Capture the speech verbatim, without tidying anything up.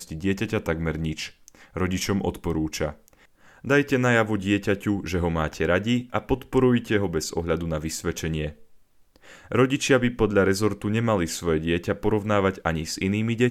dieťaťa takmer nič. Rodičom odporúča: dajte najavo dieťaťu, že ho máte radi a podporujte ho bez ohľadu na vysvedčenie. Rodičia by podľa rezortu nemali svoje dieťa porovnávať ani s inými deťmi,